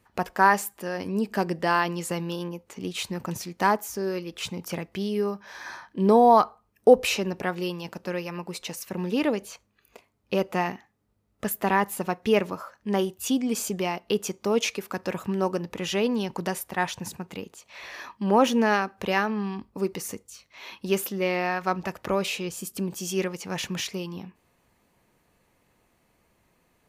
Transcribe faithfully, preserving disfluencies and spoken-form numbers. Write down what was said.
Подкаст никогда не заменит личную консультацию, личную терапию, но общее направление, которое я могу сейчас сформулировать, это постараться, во-первых, найти для себя эти точки, в которых много напряжения, куда страшно смотреть. Можно прям выписать, если вам так проще систематизировать ваше мышление.